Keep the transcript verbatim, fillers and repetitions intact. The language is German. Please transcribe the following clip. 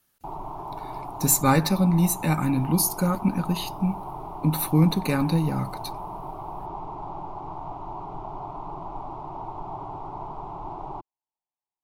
Des Weiteren ließ er einen Lustgarten errichten und frönte gern der Jagd.